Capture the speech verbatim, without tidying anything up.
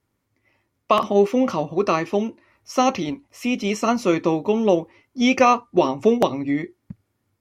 八號風球好大風，沙田獅子山隧道公路依家橫風橫雨